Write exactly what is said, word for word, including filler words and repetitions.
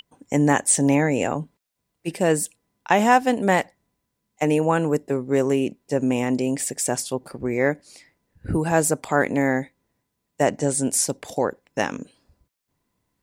in that scenario, because I haven't met anyone with a really demanding, successful career who has a partner that doesn't support them.